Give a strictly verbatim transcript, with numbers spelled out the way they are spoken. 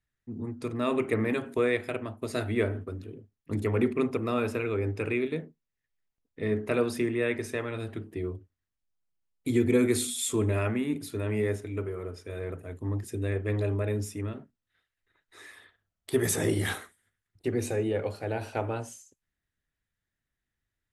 Un tornado porque al menos puede dejar más cosas vivas, encuentro yo. Aunque morir por un tornado debe ser algo bien terrible, eh, está la posibilidad de que sea menos destructivo. Y yo creo que tsunami, tsunami debe ser lo peor, o sea, de verdad, como que se te venga el mar encima. Qué pesadilla, qué pesadilla. Ojalá jamás.